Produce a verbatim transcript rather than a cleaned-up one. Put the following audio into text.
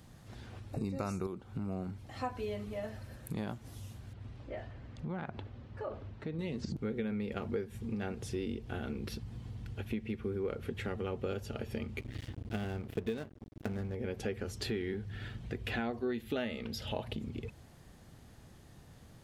You bundled more. Happy in here. Yeah. Yeah. Rad. Cool. Good news. We're going to meet up with Nancy and a few people who work for Travel Alberta, I think, um, for dinner. And then they're going to take us to the Calgary Flames hockey